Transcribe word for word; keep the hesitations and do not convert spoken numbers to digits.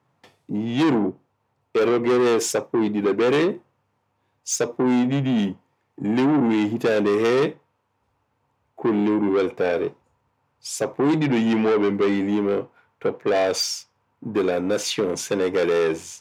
yeru e rogere sappo e ɗiɗi ɓere sappo e ɗiɗi lewru e hitande he ko lewru weltare sappo e ɗiɗi yimoɓe mbayi lima to place de la nation sénégalaise.